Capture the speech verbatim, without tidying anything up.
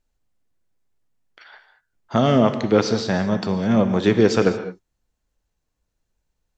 हाँ, आपकी बात से सहमत हूँ मैं, और मुझे भी ऐसा लग